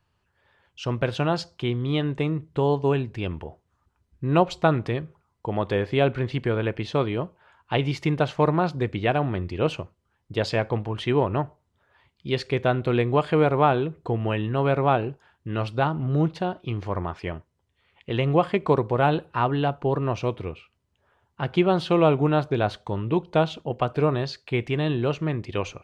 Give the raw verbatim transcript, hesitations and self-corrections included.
Son personas que mienten todo el tiempo. No obstante, como te decía al principio del episodio, hay distintas formas de pillar a un mentiroso, ya sea compulsivo o no. Y es que tanto el lenguaje verbal como el no verbal nos da mucha información. El lenguaje corporal habla por nosotros. Aquí van solo algunas de las conductas o patrones que tienen los mentirosos.